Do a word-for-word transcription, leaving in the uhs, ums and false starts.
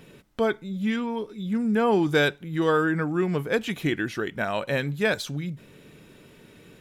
But you you know that you are in a room of educators right now, and yes, we